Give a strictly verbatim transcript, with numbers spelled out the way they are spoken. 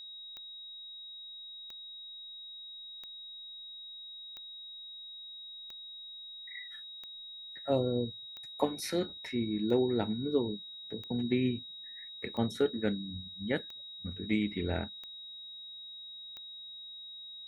Ờ, concert thì lâu lắm rồi tôi không đi. Cái concert gần nhất mà tôi đi thì là